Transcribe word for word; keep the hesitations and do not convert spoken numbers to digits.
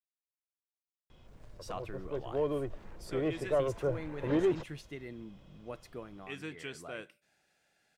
Saw through a lot. So is it he's toying with it, he's interested in what's going on? Is it here? just like, that